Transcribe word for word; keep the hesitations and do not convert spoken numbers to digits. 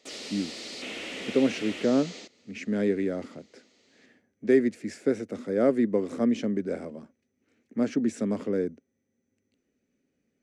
יו. פתאום השריקה נשמעה ירייה אחת. דיוויד פספס את החיה והיא ברחה משם בדהרה. משהו בי שמח לעד.